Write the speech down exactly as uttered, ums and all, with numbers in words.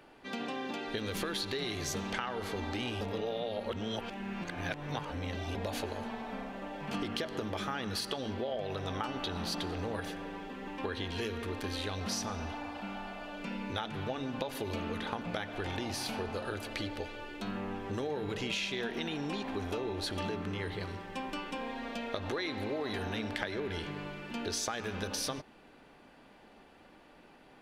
In the first days, the powerful being at Mahmian buffalo. He kept them behind a stone wall in the mountains to the north, where he lived with his young son. Not one buffalo would humpback release for the earth people, nor would he share any meat with those who lived near him. A brave warrior named Coyote decided that some